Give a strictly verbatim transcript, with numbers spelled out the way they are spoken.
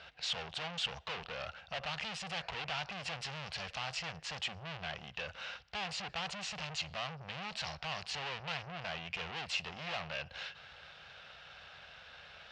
手中所构的。而巴克是在奎达地震之后才发现这具木乃伊的，但是巴基斯坦警方没有找到这位卖木乃伊给瑞奇的伊朗人。